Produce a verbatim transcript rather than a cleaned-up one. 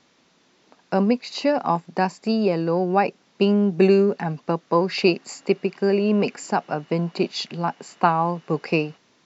A mixture of dusty yellow white pink blue and purple shades typically makes up A vintage style bouquet